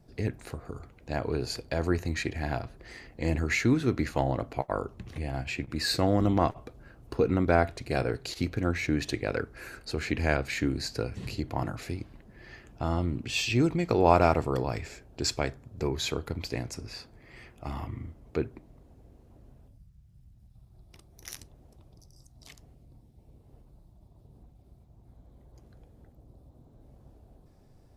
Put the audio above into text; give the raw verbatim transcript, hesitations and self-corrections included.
it for her. That was everything she'd have. And her shoes would be falling apart. Yeah, she'd be sewing them up, putting them back together, keeping her shoes together so she'd have shoes to keep on her feet. Um, she would make a lot out of her life despite those circumstances. Um, but